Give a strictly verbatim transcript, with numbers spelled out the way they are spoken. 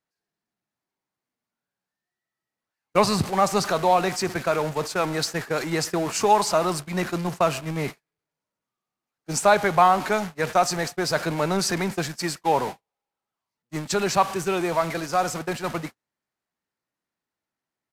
Vreau să spun astăzi că a doua lecție pe care o învățăm este că este ușor să arăți bine când nu faci nimic. Când stai pe bancă, iertați-mi expresia, când mănânci semință și ții scorul. Din cele șapte zile de evangelizare, să vedem cine a predicat.